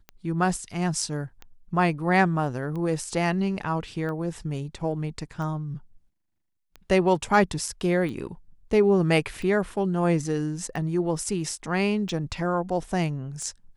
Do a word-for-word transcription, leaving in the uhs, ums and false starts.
You must answer. My grandmother, who is standing out here with me, told me to come. They will try to scare you. They will make fearful noises, and you will see strange and terrible things.